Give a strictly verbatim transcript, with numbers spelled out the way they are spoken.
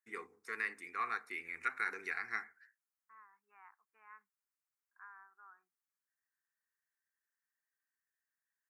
ví dụ, cho nên chuyện đó là chuyện rất là đơn giản ha. À, dạ, ok anh. À, rồi.